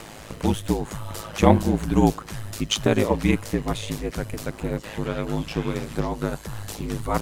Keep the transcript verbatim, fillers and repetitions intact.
upustów, ciągów dróg i cztery obiekty właściwie takie, takie, które łączyły drogę i warto